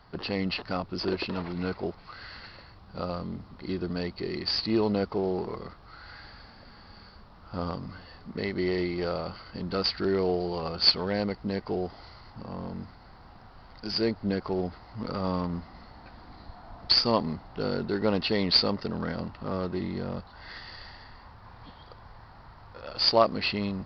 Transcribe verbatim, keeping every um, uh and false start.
a change composition of the nickel, um, either make a steel nickel or um, maybe a uh, industrial uh, ceramic nickel, um, zinc nickel, um, something. Uh, they're going to change something around. Uh, the uh, slot machine